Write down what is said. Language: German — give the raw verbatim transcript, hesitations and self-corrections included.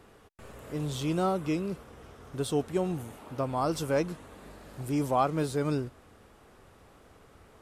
In China ging das Opium damals weg wie warme Semmel.